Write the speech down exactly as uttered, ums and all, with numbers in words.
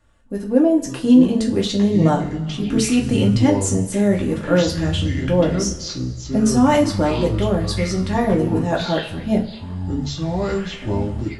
With women's keen intuition in love, she perceived the intense sincerity of Earl's passion for Doris, and saw as well that Doris was entirely without heart for him.